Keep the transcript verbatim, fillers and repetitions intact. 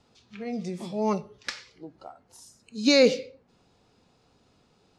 Bring the phone. Look at. Yay.